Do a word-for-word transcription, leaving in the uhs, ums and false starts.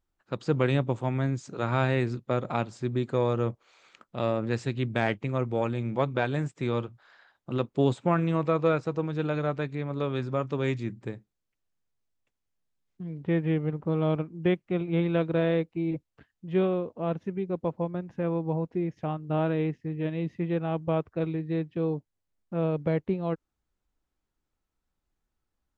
सबसे बढ़िया परफॉर्मेंस रहा है इस पर आरसीबी का। और अ, जैसे कि बैटिंग और बॉलिंग बहुत बैलेंस थी, और मतलब पोस्टपोन नहीं होता तो ऐसा तो मुझे लग रहा था कि मतलब इस बार तो वही जीतते। जी जी बिल्कुल। और देख के यही लग रहा है कि जो आरसीबी का परफॉर्मेंस है वो बहुत ही शानदार है इस सीजन। इस सीजन आप बात कर लीजिए जो बैटिंग और